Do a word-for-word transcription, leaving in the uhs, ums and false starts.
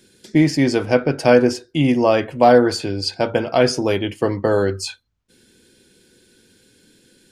Species of hepatitis E-like viruses have been isolated from birds.